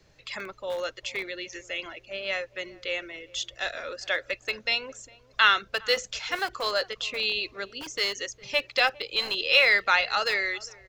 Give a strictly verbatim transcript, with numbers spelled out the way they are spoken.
chemical that the tree releases saying like, hey, I've been damaged, uh-oh, start fixing things. Um, but this chemical that the tree releases is picked up in the air by others